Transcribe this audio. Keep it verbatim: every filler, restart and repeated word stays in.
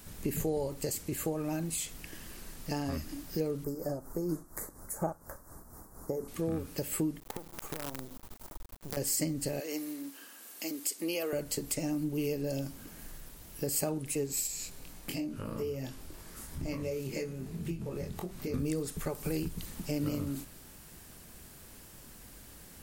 before just before lunch. Uh, mm. There will be a big truck that brought mm. the food cooked from the centre in and nearer to town where the the soldiers camped oh. there, and they have people that cook their meals properly, and oh. then